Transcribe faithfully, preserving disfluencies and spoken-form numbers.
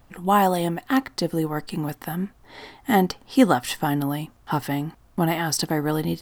while I am actively working with them, and he left finally, huffing, when I asked if I really needed